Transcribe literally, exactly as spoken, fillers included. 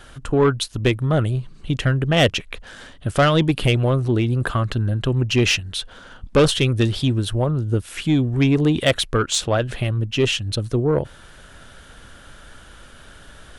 towards the big money, he turned to magic, and finally became one of the leading continental magicians, boasting that he was one of the few really expert sleight-of-hand magicians of the world.